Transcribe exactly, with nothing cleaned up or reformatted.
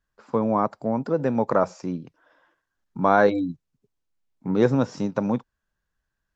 Foi um ato contra a democracia. Mas, mesmo assim, está muito